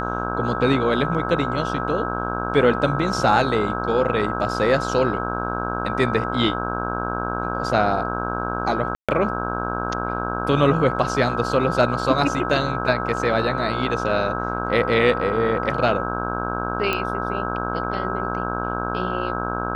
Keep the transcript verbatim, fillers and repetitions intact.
como te digo, él es muy cariñoso y todo, pero él también sale y corre y pasea solo, ¿entiendes? Y, o sea, a los perros tú no los ves paseando solos, o sea, no son así tan, tan que se vayan a ir, o sea, es, es, es, es raro. Sí, sí, sí, totalmente. Eh,